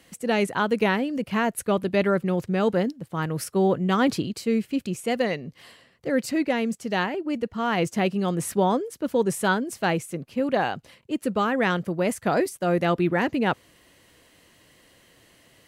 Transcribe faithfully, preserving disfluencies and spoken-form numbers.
Today's other game, the Cats got the better of North Melbourne, the final score ninety to fifty-seven. There are two games today, with the Pies taking on the Swans before the Suns face St Kilda. It's a bye round for West Coast, though they'll be ramping up